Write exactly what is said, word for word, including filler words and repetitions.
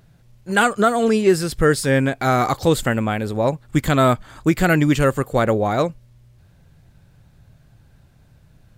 Not not only is this person uh, a close friend of mine as well. We kind of we kind of knew each other for quite a while.